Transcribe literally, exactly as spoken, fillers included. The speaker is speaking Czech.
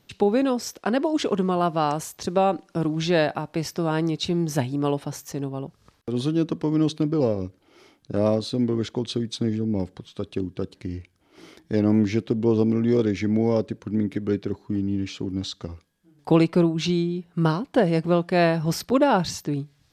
povinnost, anebo už odmala vás třeba růže a pěstování něčím zajímalo, fascinovalo? Rozhodně to povinnost nebyla. Já jsem byl ve školce víc než doma, v podstatě u taťky. Jenomže to bylo za minulého režimu a ty podmínky byly trochu jiný, než jsou dneska. Kolik růží máte? Jak velké hospodářství?